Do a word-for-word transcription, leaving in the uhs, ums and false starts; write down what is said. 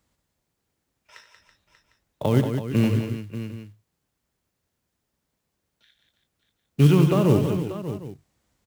얼, 음, 음, 음. 요즘은 따로.